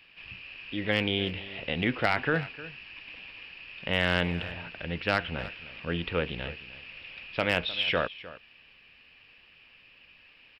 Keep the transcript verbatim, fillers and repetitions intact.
you're going to need a new cracker and an X-Acto knife or utility knife, something that's sharp.